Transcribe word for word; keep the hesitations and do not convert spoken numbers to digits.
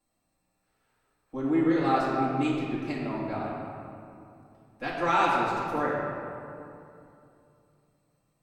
When we realize that we need to depend on God, that drives us to prayer.